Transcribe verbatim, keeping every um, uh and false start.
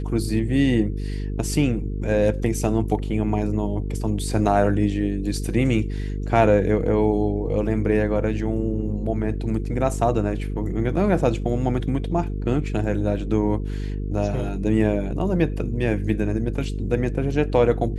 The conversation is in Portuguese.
Inclusive, assim, é, pensando um pouquinho mais na questão do cenário ali de, de streaming, cara, eu, eu, eu lembrei agora de um momento muito engraçado, né? Tipo, não engraçado, tipo, um momento muito marcante, na realidade, do, da, Sim. da minha, não da minha, da minha vida, né? Da minha, traje- da minha trajetória como